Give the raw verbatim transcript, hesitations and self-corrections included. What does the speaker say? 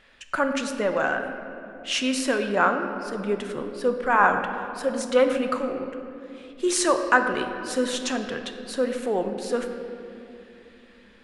Conscious they were. She's so young, so beautiful, so proud, so disdainfully cold. He's so ugly, so stunted, so deformed, so